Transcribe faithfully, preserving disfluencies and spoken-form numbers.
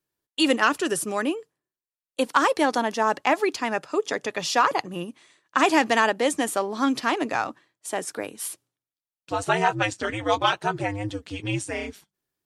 Even after this morning? If I bailed on a job every time a poacher took a shot at me, I'd have been out of business a long time ago, says Grace. Plus I have my sturdy robot companion to keep me safe.